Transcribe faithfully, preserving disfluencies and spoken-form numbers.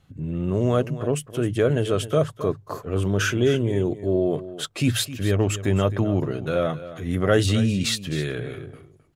Ну, это просто идеальная заставка к размышлению о скифстве русской натуры, да, евразийстве,